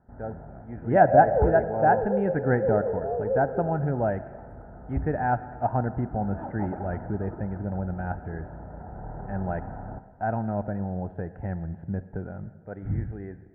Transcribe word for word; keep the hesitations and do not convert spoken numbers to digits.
does usually. Yeah, that that well. that to me is a great dark horse. Like that's someone who like you could ask a hundred people on the street like who they think is going to win the Masters, and like I don't know if anyone will say Cameron Smith to them, but he usually is.